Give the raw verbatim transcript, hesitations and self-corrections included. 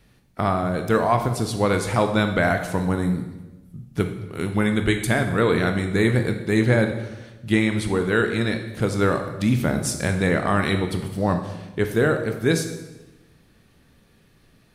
uh, their offense is what has held them back from winning the winning the Big Ten. Really, I mean they've they've had games where they're in it because of their defense and they aren't able to perform. If they're if this